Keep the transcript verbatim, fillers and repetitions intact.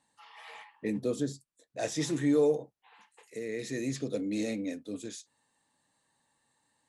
Entonces, así surgió eh, ese disco también. Entonces,